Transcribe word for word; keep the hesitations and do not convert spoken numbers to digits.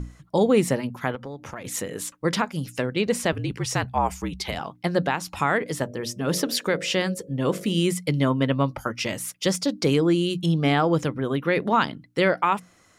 always at incredible prices. We're talking thirty to seventy percent off retail. And the best part is that there's no subscriptions, no fees, and no minimum purchase. Just a daily email with a really great wine. They're off